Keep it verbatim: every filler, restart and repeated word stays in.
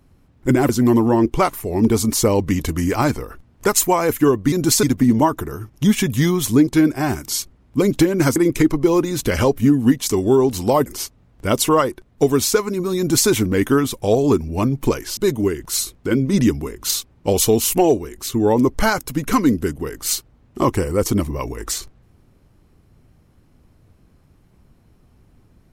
And advertising on the wrong platform doesn't sell B two B either. That's why if you're a B two B marketer, you should use LinkedIn ads. LinkedIn has capabilities to help you reach the world's largest. That's right, over seventy million decision makers all in one place. Big wigs, then medium wigs. Also small wigs who are on the path to becoming big wigs. Okay, that's enough about wigs.